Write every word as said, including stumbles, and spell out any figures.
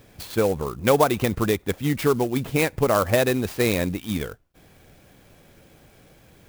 silver. Nobody can predict the future, but we can't put our head in the sand either.